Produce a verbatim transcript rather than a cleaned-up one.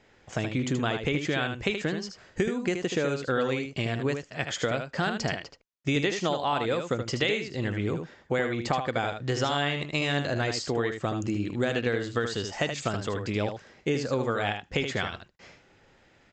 Thank you to my Patreon patrons who get the shows early and with extra content. The additional audio from today's interview, where we talk about design and a nice story from the Redditors versus hedge funds ordeal, is over at Patreon.